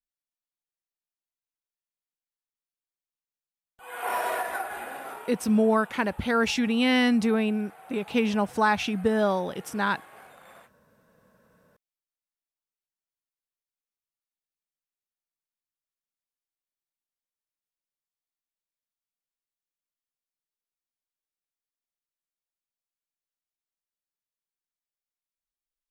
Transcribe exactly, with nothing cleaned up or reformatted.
It's more kind of parachuting in, doing the occasional flashy bill. It's not...